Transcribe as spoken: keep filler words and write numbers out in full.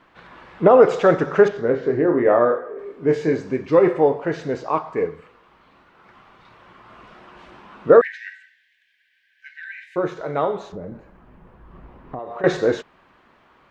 Now let's turn to Christmas. So here we are. This is the joyful Christmas octave. Very joyful. The very first announcement of Christmas